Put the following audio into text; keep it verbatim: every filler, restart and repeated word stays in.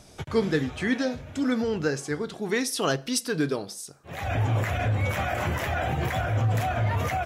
Comme d'habitude, tout le monde s'est retrouvé sur la piste de danse.